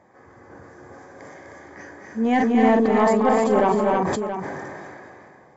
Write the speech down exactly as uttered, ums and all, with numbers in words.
Нет, нет, у нас квартира.